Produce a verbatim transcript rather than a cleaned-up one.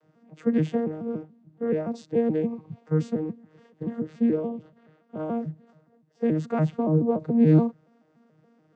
tradition, a very outstanding person in her field. Uh, State of Scottsdale, we welcome you.